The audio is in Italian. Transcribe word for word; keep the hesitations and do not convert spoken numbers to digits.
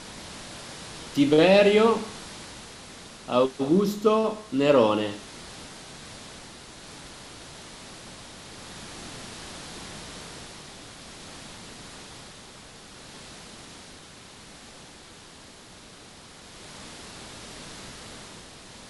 Tiberio Augusto Nerone.